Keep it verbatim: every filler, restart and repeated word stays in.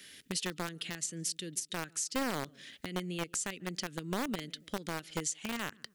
Mister Boncassen stood stock still, and in the excitement of the moment pulled off his hat.